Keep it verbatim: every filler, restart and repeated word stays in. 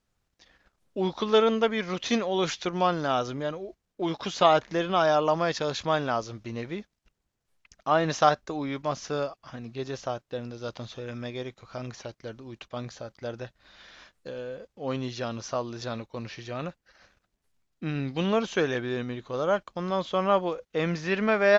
Uykularında bir rutin oluşturman lazım. Yani u- uyku saatlerini ayarlamaya çalışman lazım bir nevi. Aynı saatte uyuması, hani gece saatlerinde zaten söylemeye gerek yok. Hangi saatlerde uyutup hangi saatlerde e, oynayacağını, sallayacağını, konuşacağını. Hmm, bunları söyleyebilirim ilk olarak. Ondan sonra bu emzirme veya